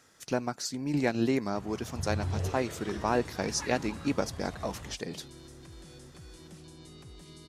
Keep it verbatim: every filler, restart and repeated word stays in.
Künstler Maximilian Lehmer wurde von seiner Partei für den Wahlkreis Erding-Ebersberg aufgestellt.